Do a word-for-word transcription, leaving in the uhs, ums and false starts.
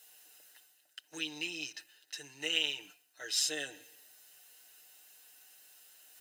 We need to name our sin.